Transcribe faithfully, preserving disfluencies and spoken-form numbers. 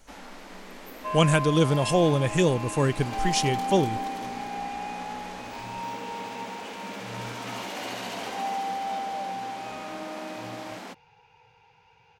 One had to live in a hole in a hill before he could appreciate fully.